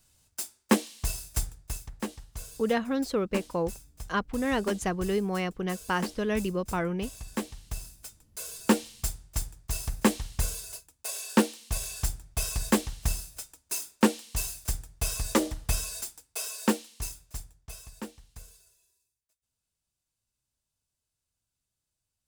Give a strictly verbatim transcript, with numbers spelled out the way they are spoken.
উদাহৰণস্বৰূপে কওক, আপোনাৰ আগত যাবলৈ মই আপোনাক পাঁচ ডলাৰ দিব পাৰোঁনে?